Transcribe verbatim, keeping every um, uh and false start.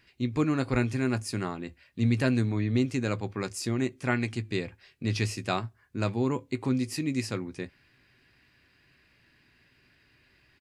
Impone una quarantena nazionale, limitando i movimenti della popolazione tranne che per necessità, lavoro e condizioni di salute.